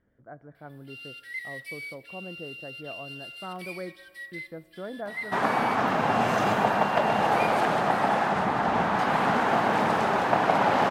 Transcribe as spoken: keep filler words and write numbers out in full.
Atlakan Mulife, our social commentator here on Sound Awake, who's just joined us.